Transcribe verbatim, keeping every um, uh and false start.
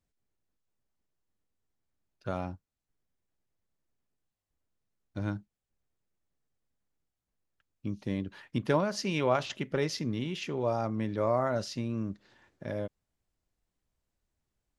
Tá. Aham. Entendo. Então, assim, eu acho que para esse nicho, a melhor, assim,